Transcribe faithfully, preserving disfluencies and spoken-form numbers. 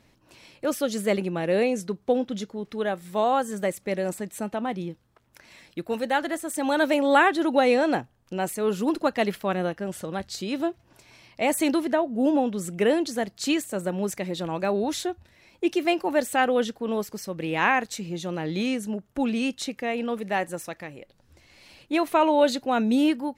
Eu sou Gisele Guimarães, do Ponto de Cultura Vozes da Esperança de Santa Maria. E o convidado dessa semana vem lá de Uruguaiana, nasceu junto com a Califórnia da canção nativa, é sem dúvida alguma um dos grandes artistas da música regional gaúcha e que vem conversar hoje conosco sobre arte, regionalismo, política e novidades da sua carreira. E eu falo hoje com um amigo,